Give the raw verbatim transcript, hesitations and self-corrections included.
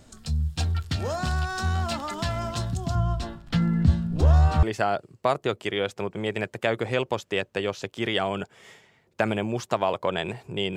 Lisää partiokirjoista, mutta mietin, että käykö helposti, että jos se kirja on tämmöinen mustavalkoinen, niin